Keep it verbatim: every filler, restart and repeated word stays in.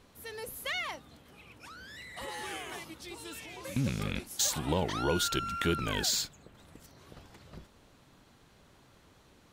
Mmm, slow roasted goodness.